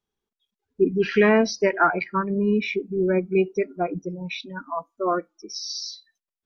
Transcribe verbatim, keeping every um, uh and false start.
It declares that our economy should be regulated by international authorities.